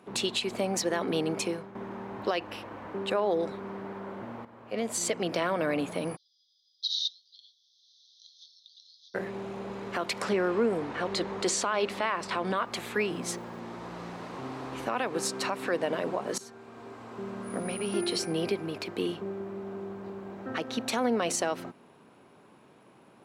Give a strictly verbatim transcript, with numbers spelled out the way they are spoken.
teach you things without meaning to. Like Joel. He didn't sit me down or anything. How to clear a room, how to decide fast, how not to freeze. He thought I was tougher than I was. Or maybe he just needed me to be. I keep telling myself